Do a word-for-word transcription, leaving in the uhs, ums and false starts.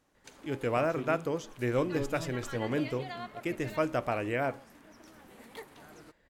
Y te va a dar datos de dónde estás en este momento, qué te falta para llegar.